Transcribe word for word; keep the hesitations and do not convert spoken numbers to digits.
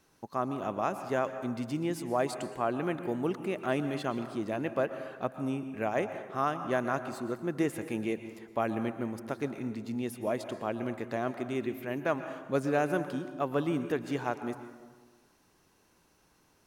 مقامی آواز یا انڈیجینیس وائس ٹو پارلیمنٹ کو ملک کے آئین میں شامل کیے جانے پر اپنی رائے ہاں یا نہ کی صورت میں دے سکیں گے۔ پارلیمنٹ میں مستقل انڈیجینیس وائس ٹو پارلیمنٹ کے قیام کے لیے ریفرینڈم وزیر اعظم کی اولین ترجیحات میں